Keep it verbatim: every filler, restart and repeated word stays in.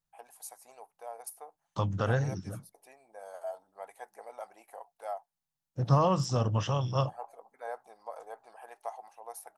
محل فساتين وبتاع يا اسطى. طب ده بيعمل يا رايق ابني ده. فساتين آه، لملكات جمال امريكا وبتاع. بتهزر، ما شاء الله. وحياة ربنا يا ابني الم- يا ابني المحل بتاعهم ما شاء الله لسه